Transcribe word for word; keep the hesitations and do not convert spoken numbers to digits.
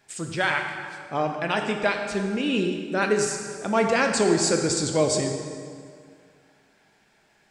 for Jack. Um, and I think that, to me, that is, and my dad's always said this as well, see,